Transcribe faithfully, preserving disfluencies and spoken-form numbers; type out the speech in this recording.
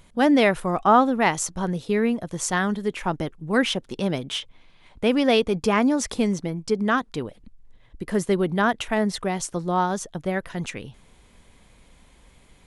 When therefore all the rest, upon the hearing of the sound of the trumpet, worshipped the image, they relate that Daniel's kinsmen did not do it, because they would not transgress the laws of their country.